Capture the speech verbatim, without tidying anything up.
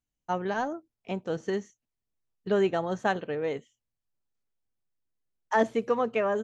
hablado, entonces lo digamos al revés. Así como que vas